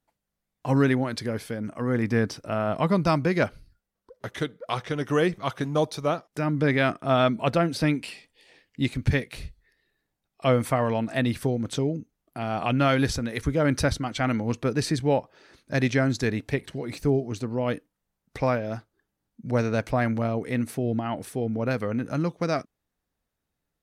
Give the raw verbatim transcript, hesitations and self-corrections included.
I really wanted to go Finn. I really did. Uh, I've gone Dan Biggar. I could. I can agree. I can nod to that. Dan Biggar. Um, I don't think you can pick Owen Farrell on any form at all. Uh, I know, listen, if we go in test match animals, but this is what Eddie Jones did. He picked what he thought was the right player, whether they're playing well, in form, out of form, whatever. And, and look where that